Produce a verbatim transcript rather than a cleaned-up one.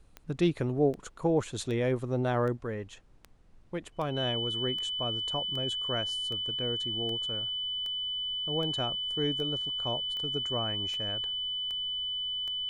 The deacon walked cautiously over the narrow bridge, which by now was reached by the topmost crests of the dirty water, and went up through the little copse to the drying shed.